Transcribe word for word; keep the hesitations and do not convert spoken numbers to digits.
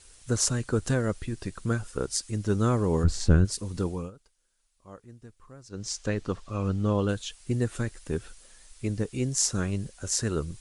The psychotherapeutic methods in the narrower sense of the word are in the present state of our knowledge ineffective in the insane asylum.